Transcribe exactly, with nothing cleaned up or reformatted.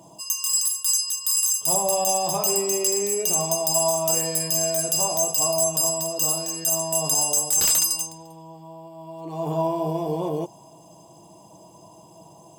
Hare Hare Tata Daya